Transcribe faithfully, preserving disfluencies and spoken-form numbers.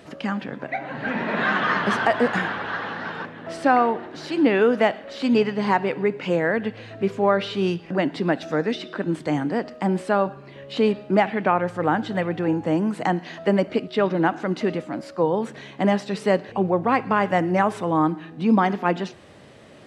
the counter, but so she knew that she needed to have it repaired before she went too much further. She couldn't stand it, and so she met her daughter for lunch, and they were doing things, and then they picked children up from two different schools, and Esther said, oh, we're right by the nail salon, do you mind if I just